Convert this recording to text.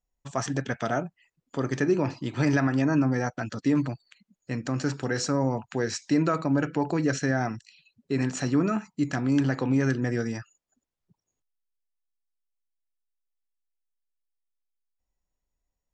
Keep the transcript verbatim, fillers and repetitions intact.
fácil de preparar, porque te digo, igual en la mañana no me da tanto tiempo. Entonces, por eso, pues tiendo a comer poco, ya sea en el desayuno y también en la comida del mediodía.